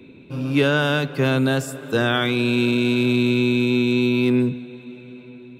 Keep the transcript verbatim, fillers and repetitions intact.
إياك نستعين